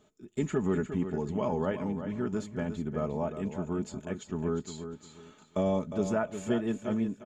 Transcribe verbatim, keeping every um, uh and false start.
introverted people as well, right? I mean, we hear this bandied about a lot, introverts and extroverts. Uh, does that fit in? I mean,